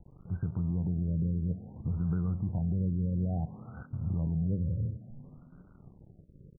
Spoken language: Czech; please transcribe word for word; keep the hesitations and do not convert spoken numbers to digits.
To se podívat do divadel, že jsme byli velký fandové divadla, divadlo měli.